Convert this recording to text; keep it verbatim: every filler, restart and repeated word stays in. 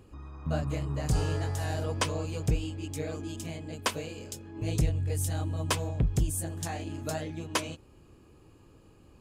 Pagandahin ang araw ko, yo baby girl, di ka nag-fail. Ngayon kasama mo, isang high value mate.